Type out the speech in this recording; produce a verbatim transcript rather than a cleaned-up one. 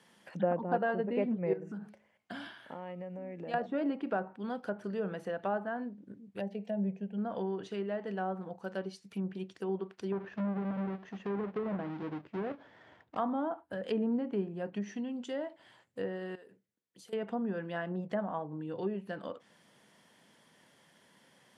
kadar O da kadar da haksızlık değil mi etmeyelim. diyorsun? Aynen öyle. Ya, şöyle ki bak, buna katılıyorum mesela. Bazen gerçekten vücuduna o şeyler de lazım. O kadar, işte, pimpirikli olup da yok şunu yemem, yok şu şöyle dememen gerekiyor. Ama, eee, elimde değil. Ya, düşününce, eee, şey yapamıyorum, yani midem almıyor. O yüzden o